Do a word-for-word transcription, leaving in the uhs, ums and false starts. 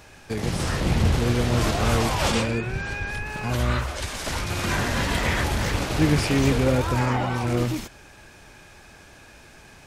I guess um, you can see we do that thing, you know.